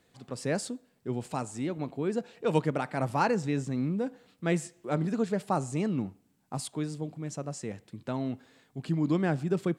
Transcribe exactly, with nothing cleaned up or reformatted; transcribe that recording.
do processo, eu vou fazer alguma coisa, eu vou quebrar a cara várias vezes ainda, mas à medida que eu estiver fazendo, as coisas vão começar a dar certo. Então, o que mudou minha vida foi